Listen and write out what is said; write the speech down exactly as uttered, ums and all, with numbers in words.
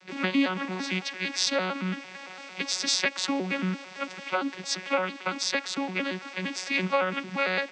It's, it's the sex organ of the plant. It's a plant, plant sex organ, and it's the environment where